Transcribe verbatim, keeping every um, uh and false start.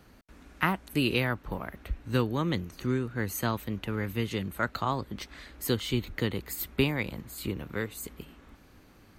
At the airport, the woman threw herself into revision for college so she could experience university.